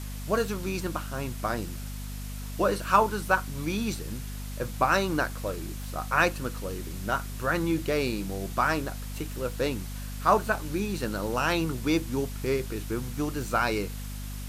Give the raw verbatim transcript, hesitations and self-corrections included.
What is the reason behind buying that? What is, how does that reason of buying that clothes, that item of clothing, that brand new game, or buying that particular thing, how does that reason align with your purpose, with your desire